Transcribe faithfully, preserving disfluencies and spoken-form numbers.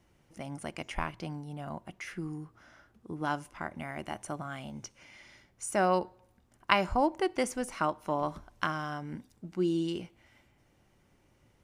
things like attracting, you know, a true love partner that's aligned. So I hope that this was helpful. Um, we